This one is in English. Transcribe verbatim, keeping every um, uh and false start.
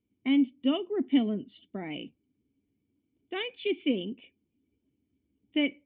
and dog repellent spray. Don't you think that